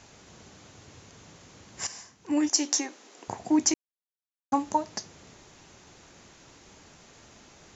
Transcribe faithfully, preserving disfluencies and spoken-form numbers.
мультики кукутики компот